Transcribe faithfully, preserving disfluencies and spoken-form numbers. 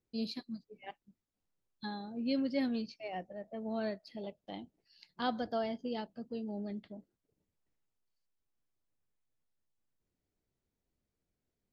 हमेशा मुझे याद। हाँ, ये मुझे हमेशा याद रहता है, बहुत अच्छा लगता है। आप बताओ ऐसे ही आपका कोई मोमेंट हो।